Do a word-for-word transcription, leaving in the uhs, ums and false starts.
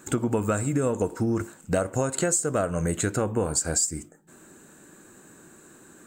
تو با وحید آقاپور در پادکست برنامه کتاب باز هستید.